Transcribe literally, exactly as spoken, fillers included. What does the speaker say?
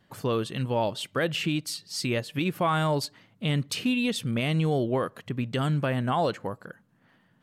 Workflows involve spreadsheets, C S V files, and tedious manual work to be done by a knowledge worker.